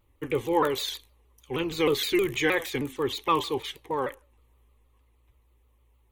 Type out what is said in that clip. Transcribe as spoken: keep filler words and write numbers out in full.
divorce, Lenzo sued Jackson for spousal support.